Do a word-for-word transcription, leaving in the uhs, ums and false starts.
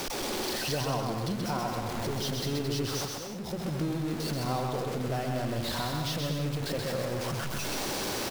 Ze haalde diep adem, concentreerde zich volledig op het doelwit en haalde op een bijna mechanische manier de trekker over.